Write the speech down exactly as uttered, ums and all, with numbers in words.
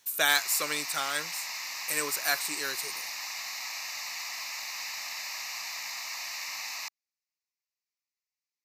fat so many times, and it was actually irritating.